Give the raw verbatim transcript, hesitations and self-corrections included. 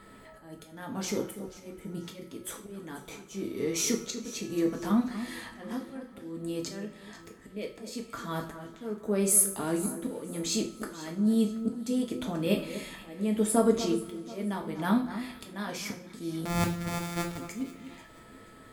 Gana Masho Tsoche Pumikir Gitsui Na Tuju Shukchub Chigi Batang, Lakar to Nature, Let the ship car, turquoise, Yuto, Yamship, Ni Take Tone, Niento Sabaji, Jena Wenang, Gana Shuki.